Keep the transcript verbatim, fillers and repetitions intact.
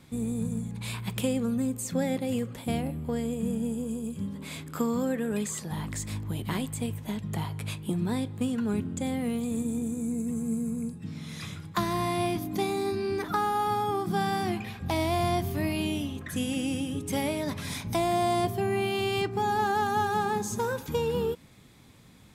A cable knit sweater you pair with corduroy slacks. Wait, I take that back, you might be more daring. I've been over every detail, every possible